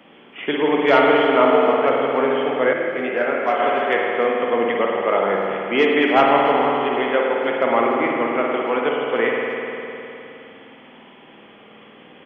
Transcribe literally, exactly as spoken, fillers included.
শিল্পপতি আমিনুল নাম ঘটনাস্থল পরিদর্শন করেন। তিনি জানান পাঁচশো থেকে একটি তদন্ত কমিটি গঠন করা হয়েছে। বিএনপির ভারপ্রাপ্ত মহাসচিব মির্জা ফখরুল ইসলাম আলমগীর ঘটনাস্থল পরিদর্শন করে